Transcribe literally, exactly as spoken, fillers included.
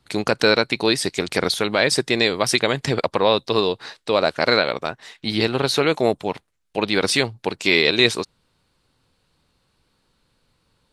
que un catedrático dice que el que resuelva ese tiene básicamente aprobado todo, toda la carrera, ¿verdad? Y él lo resuelve como por, por diversión, porque él es,